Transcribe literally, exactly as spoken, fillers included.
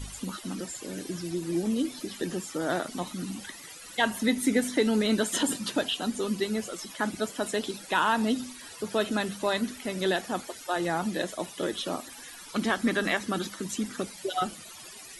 Jetzt macht man das äh, sowieso nicht. Ich finde das äh, noch ein ganz witziges Phänomen, dass das in Deutschland so ein Ding ist. Also ich kannte das tatsächlich gar nicht, bevor ich meinen Freund kennengelernt habe vor zwei Jahren. Der ist auch Deutscher. Und der hat mir dann erstmal das Prinzip verklärt.